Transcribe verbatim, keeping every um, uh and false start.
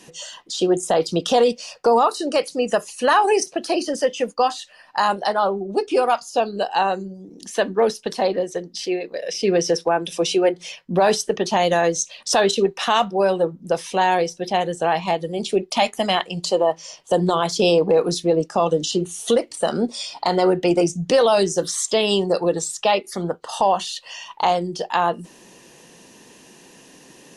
She would say to me, Kerry, go out and get me the flouriest potatoes that you've got, um, and I'll whip you up some um, some roast potatoes. And she she was just wonderful. She would roast the potatoes. So she would parboil the, the flouriest potatoes that I had, and then she would take them out into the, the night air where it was really cold, and she'd flip them, and there would be these billows of steam that would escape from the pot, and uh,